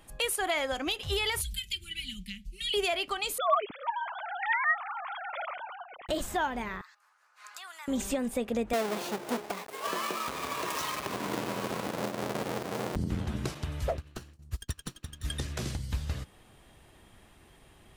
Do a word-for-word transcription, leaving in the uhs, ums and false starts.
Es hora de dormir y el azúcar te vuelve loca. No lidiaré con eso hoy. Es hora de una misión secreta de galletita.